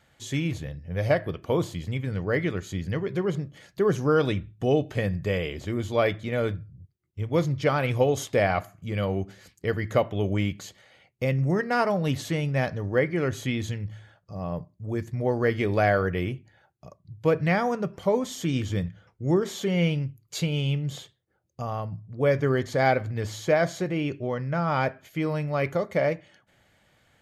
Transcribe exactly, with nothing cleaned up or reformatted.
season, and the heck with the postseason, even in the regular season, there were, there was there was rarely bullpen days. It was like, you know, it wasn't Johnny Holstaff, you know, every couple of weeks. And we're not only seeing that in the regular season uh, with more regularity, uh, but now in the postseason, we're seeing teams, um, whether it's out of necessity or not, feeling like, okay,